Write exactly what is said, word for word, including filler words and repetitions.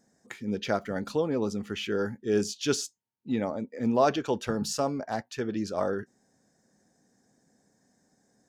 in the chapter on colonialism for sure, is just, you know, in, in logical terms, some activities are